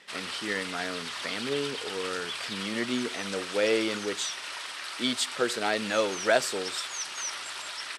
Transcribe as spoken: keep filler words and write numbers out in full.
and hearing my own family or community and the way in which each person I know wrestles